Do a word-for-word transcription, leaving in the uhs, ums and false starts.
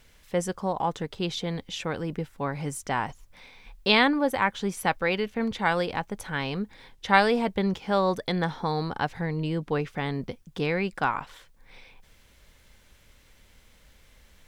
physical altercation shortly before his death. Anne was actually separated from Charlie at the time. Charlie had been killed in the home of her new boyfriend, Gary Goff.